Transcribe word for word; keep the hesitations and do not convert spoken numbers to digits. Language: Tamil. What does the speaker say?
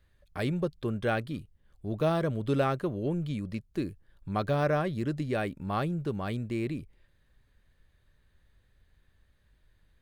ஐம்பத்தொன்றாகி உகார முதுலாக ஓங்கி யுதித்து மகாரா இறுதியாய் மாய்ந்து மாய்ந்தேறி